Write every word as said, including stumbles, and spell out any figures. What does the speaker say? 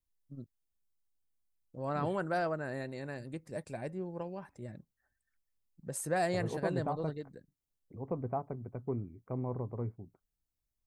مم. وانا عموما بقى، وانا يعني انا جبت الاكل عادي وروحت يعني. بس بقى طب يعني القطط شغال لي الموضوع ده بتاعتك جدا. القطط بتاعتك بتاكل كم مره دراي فود؟